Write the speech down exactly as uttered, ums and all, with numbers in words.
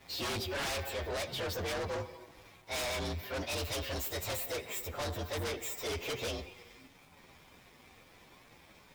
huge variety of lectures available, um, from anything from statistics to quantum physics to cooking.